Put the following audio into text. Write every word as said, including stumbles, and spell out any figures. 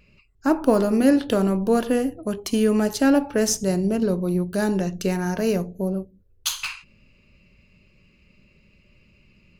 Apollo Milton Obote otiyo macalo president me lobo Uganda tyene aryo kulu